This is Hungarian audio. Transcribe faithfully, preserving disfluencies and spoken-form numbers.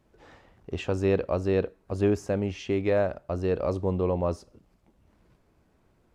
És azért, azért az ő személyisége, azért azt gondolom, az